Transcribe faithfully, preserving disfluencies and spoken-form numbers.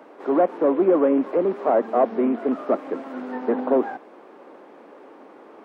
Correct or rearrange any part of the construction. This close...